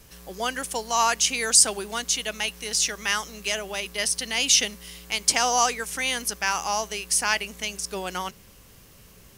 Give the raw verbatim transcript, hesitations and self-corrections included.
a wonderful lodge here, so we want you to make this your mountain getaway destination and tell all your friends about all the exciting things going on.